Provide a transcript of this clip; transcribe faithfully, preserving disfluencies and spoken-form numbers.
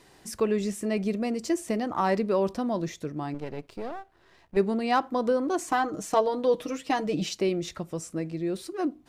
psikolojisine girmen için senin ayrı bir ortam oluşturman gerekiyor. Ve bunu yapmadığında sen salonda otururken de işteymiş kafasına giriyorsun ve